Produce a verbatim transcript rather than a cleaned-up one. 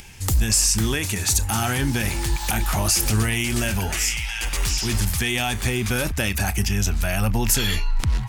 The slickest R and B across three levels, with V I P birthday packages available too.